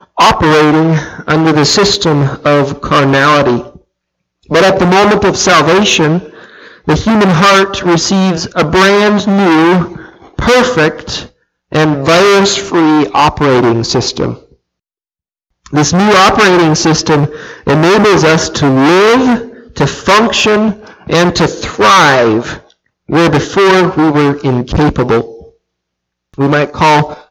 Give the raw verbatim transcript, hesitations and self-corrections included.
operating under the system of carnality. But at the moment of salvation, the human heart receives a brand new, perfect, and virus-free operating system. This new operating system enables us to live, to function, and to thrive where before we were incapable. We might call